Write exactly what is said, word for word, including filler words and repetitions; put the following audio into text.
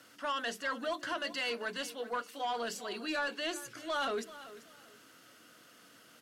promise there will come a day where this will work flawlessly. We are this close.